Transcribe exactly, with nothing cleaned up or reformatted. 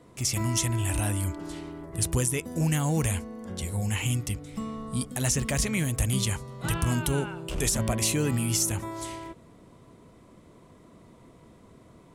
que se anuncian en la radio. Después de una hora llegó un agente y al acercarse a mi ventanilla, de pronto desapareció de mi vista.